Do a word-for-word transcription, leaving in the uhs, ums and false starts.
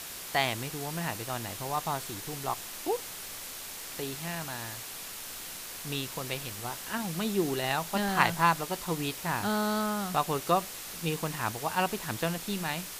แต่ไม่รู้ว่ามันหายไปตอนไหนเพราะว่าพอสี่ทุ่มล็อกปุ๊บตีห้ามามีคนไปเห็นว่าอ้าวไม่อยู่แล้วก็ถ่ายภาพแล้วก็ทวีตค่ะบางคนก็มีคนถามบอกว่าเราไปถามเจ้าหน้าที่ไหม